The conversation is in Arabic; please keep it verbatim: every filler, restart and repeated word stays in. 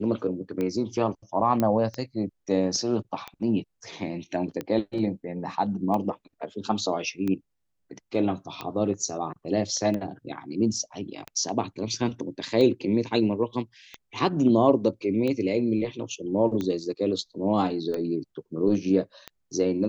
اللي هم كانوا متميزين فيها الفراعنه، وهي فكره آه، سر التحنيط. يعني انت متكلم في ان لحد النهارده احنا في ألفين وخمسة وعشرين بتتكلم في حضاره سبعة آلاف سنه، يعني من س- يعني سبعة آلاف سنه، انت متخيل كميه حجم الرقم لحد النهارده بكميه العلم اللي احنا وصلنا له، زي الذكاء الاصطناعي، زي التكنولوجيا، زي ان